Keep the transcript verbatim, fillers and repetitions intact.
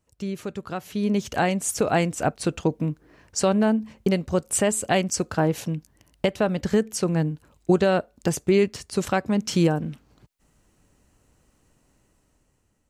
die Fotografie nicht eins zu eins abzudrucken, sondern in den Prozess einzugreifen, etwa mit Ritzungen oder das Bild zu fragmentieren.